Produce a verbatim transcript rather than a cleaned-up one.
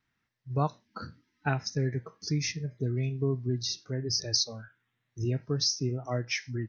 Buck after the completion of the Rainbow Bridge's predecessor, the Upper Steel Arch Bridge.